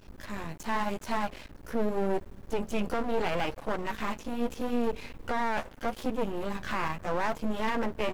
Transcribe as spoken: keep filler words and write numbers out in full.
ค่ะใช่ใช่คือจริงๆก็มีหลายๆคนนะคะที่ที่ก็ก็คิดอย่างนี้แหละค่ะแต่ว่าทีนี้มันเป็น